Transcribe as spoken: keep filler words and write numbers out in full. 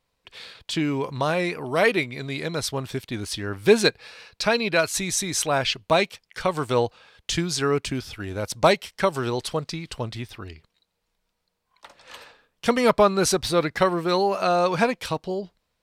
to my writing in the M S one fifty this year, visit tiny.cc slash bikecoverville two zero two three. That's bikecoverville twenty twenty-three. Coming up on this episode of Coverville, uh, we had a couple